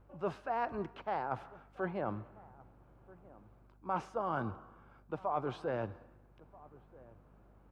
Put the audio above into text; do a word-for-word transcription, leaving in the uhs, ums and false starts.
the fattened calf for him. My son, the father said,